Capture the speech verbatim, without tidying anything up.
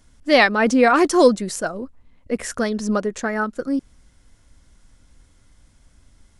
"There, my dear, I told you so," exclaimed his mother triumphantly.